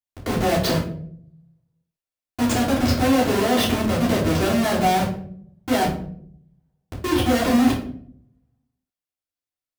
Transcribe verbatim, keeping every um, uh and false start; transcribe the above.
Werte. Als aber das Feuer gelöscht und er wieder besonnener war, ja, ich werde nicht